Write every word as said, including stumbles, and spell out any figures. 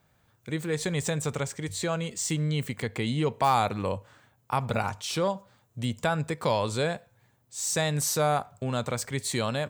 Riflessioni senza trascrizioni significa che io parlo a braccio di tante cose senza una trascrizione,